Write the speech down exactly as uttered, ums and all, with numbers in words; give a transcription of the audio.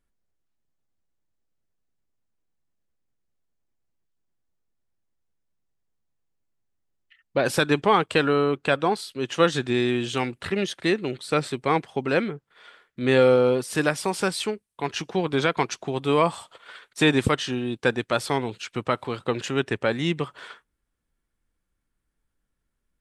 Bah, ça dépend à quelle euh, cadence, mais tu vois, j'ai des jambes très musclées, donc ça, c'est pas un problème. Mais euh, c'est la sensation quand tu cours, déjà quand tu cours dehors. Tu sais, des fois, tu as des passants, donc tu peux pas courir comme tu veux, t'es pas libre.